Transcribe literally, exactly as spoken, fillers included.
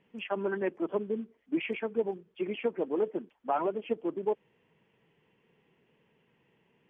সম্মেলনের প্রথম দিন বিশেষজ্ঞ এবং চিকিৎসকরা বলেছেন বাংলাদেশে প্রতি